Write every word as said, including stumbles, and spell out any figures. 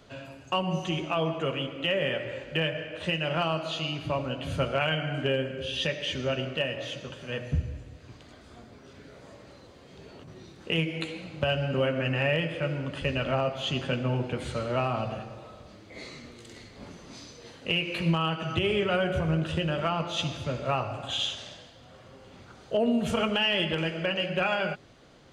anti-autoritair, de generatie van het verruimde seksualiteitsbegrip. Ik ben door mijn eigen generatiegenoten verraden. Ik maak deel uit van een generatie verraders. Onvermijdelijk ben ik daar